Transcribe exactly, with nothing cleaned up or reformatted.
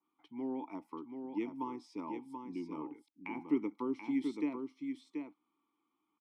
moral effort, moral give, effort myself give myself new motive. New After motive. the first After few steps, the first few steps.